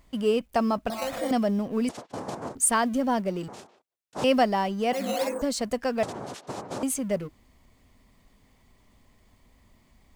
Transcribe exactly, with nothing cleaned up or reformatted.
ಅವರಿಗೆ ತಮ್ಮ ಪ್ರದರ್ಶನವನ್ನು ಉಳಿಸಲು ಸಾಧ್ಯವಾಗಲಿಲ್ಲ, ಕೇವಲ ಎರಡು ಅರ್ಧಶತಕಗಳನ್ನು ಗಳಿಸಿದರು.